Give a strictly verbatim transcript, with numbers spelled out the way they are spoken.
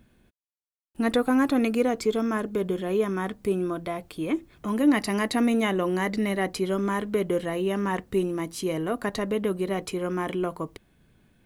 Ng'ato ka ng'ato nigi ratiro mar bedo raia mar piny modakie. Onge ng'ato ang'ata minyalo ng'adne ratiro mar bedo raia mar piny machielo kata bedo gi ratiro mar loko piny.